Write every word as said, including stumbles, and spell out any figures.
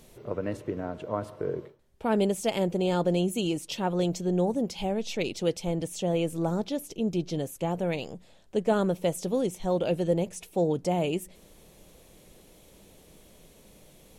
of an espionage iceberg. Prime Minister Anthony Albanese is travelling to the Northern Territory to attend Australia's largest Indigenous gathering. The Garma Festival is held over the next four days.